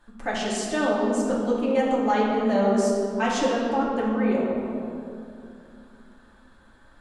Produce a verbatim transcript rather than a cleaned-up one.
Precious stones, but looking at the light in those, I should have thought them real.